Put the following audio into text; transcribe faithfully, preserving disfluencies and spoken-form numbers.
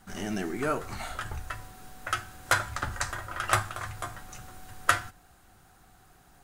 And there we go.